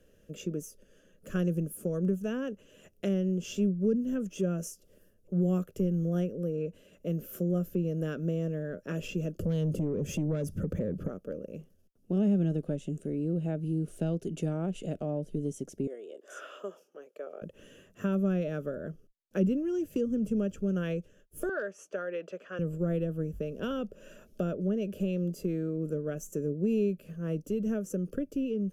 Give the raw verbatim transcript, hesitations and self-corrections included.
She was kind of informed of that, and she wouldn't have just walked in lightly and fluffy in that manner as she had planned to if she was prepared properly. Well, I have another question for you. Have you felt Josh at all through this experience? Oh my God. Have I ever? I didn't really feel him too much when I first started to kind of write everything up, but when it came to the rest of the week, I did have some pretty